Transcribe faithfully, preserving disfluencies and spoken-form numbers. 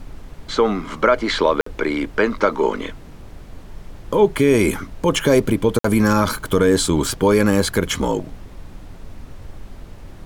Som v Bratislave pri Pentagóne. OK, počkaj pri potravinách, ktoré sú spojené s krčmou.